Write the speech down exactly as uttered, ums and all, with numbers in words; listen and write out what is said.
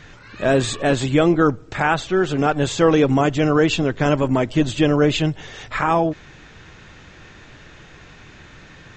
as as younger pastors, they're not necessarily of my generation, they're kind of of my kids' generation, how